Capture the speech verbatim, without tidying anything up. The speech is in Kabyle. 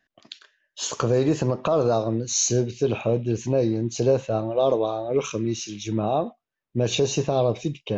S teqbaylit neqqar daɣen ssebt, lḥedd, letnayen, ttlata, lerbaɛa, lexmis, lǧemɛa, maca si taɛrabt i d-kkan.